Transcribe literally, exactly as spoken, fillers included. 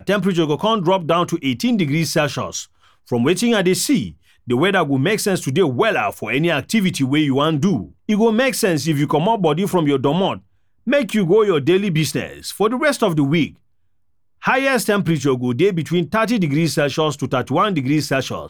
temperature go come drop down to eighteen degrees Celsius. From wetin I dey see, the weather go make sense today wella for any activity wey you wan do. E go make sense if you comot body from your domot, make you go your daily business. For the rest of the week, highest temperature go dey between thirty degrees Celsius to thirty-one degrees Celsius.